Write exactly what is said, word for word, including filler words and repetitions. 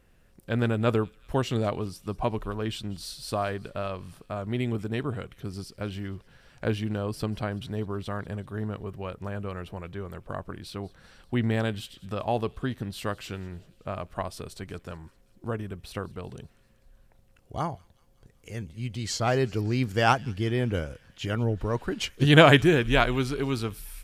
And then another portion of that was the public relations side of uh, meeting with the neighborhood, because as you as you know, sometimes neighbors aren't in agreement with what landowners want to do on their property. So we managed the all the pre-construction uh, process to get them ready to start building. Wow. And you decided to leave that and get into general brokerage? You know, I did. Yeah, it was it was a